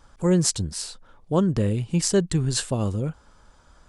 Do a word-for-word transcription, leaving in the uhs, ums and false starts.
For instance, one day he said to his father,